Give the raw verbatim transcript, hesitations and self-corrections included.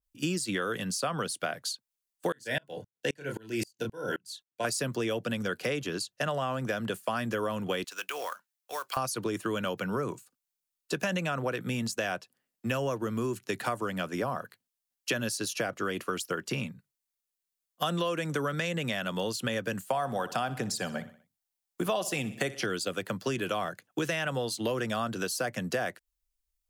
easier in some respects. For example, they could have released the birds by simply opening their cages and allowing them to find their own way to the door, or possibly through an open roof, depending on what it means that Noah removed the covering of the ark. Genesis chapter eight, verse thirteen. Unloading the remaining animals may have been far more time-consuming. We've all seen pictures of the completed ark, with animals loading onto the second deck,